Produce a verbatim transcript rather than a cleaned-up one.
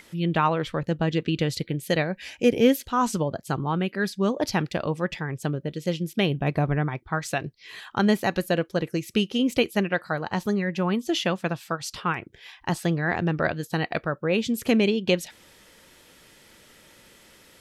million dollars worth of budget vetoes to consider, it is possible that some lawmakers will attempt to overturn some of the decisions made by Governor Mike Parson. On this episode of Politically Speaking, State Senator Carla Eslinger joins the show for the first time. Eslinger, a member of the Senate Appropriations Committee, gives